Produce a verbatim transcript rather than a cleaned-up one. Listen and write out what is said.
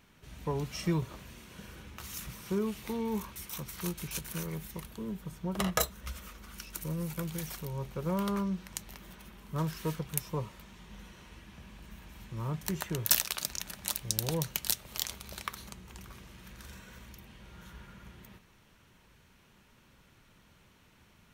Получил ссылку. Посылку сейчас мы распакуем, посмотрим, что нам там пришло. Та-дам! Нам что-то пришло. Надписью. О!